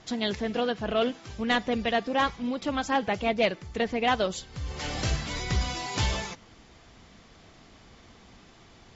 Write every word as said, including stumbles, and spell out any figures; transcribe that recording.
En el centro de Ferrol, una temperatura mucho más alta que ayer, trece grados.